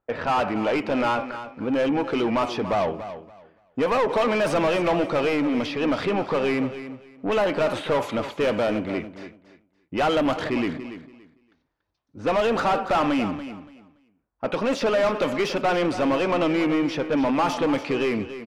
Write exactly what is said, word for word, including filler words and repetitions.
אחד עם להיט ענק ונעלמו כלעומת שבאו. יבואו כל מיני זמרים לא מוכרים עם השירים הכי מוכרים, ואולי לקראת הסוף נפתיע באנגלית. יאללה מתחילים. זמרים חד פעמים. התוכנית של היום תפגיש אותם עם זמרים אנונימיים שאתם ממש לא מכירים,